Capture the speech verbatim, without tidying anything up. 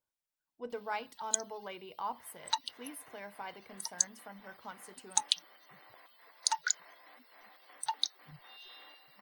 Would the right honourable lady opposite please clarify the concerns from her constituent?